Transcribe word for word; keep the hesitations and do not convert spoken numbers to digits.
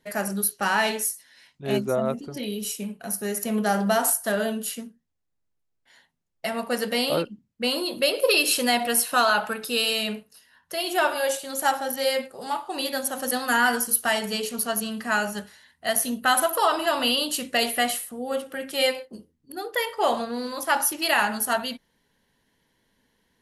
da casa dos pais. É, isso é muito Exato. triste. As coisas têm mudado bastante. É uma coisa bem, Ah, bem, bem triste, né, pra se falar, porque tem jovem hoje que não sabe fazer uma comida, não sabe fazer um nada, se os pais deixam sozinho em casa. É assim, passa fome realmente, pede fast food, porque não tem como, não, não sabe se virar, não sabe.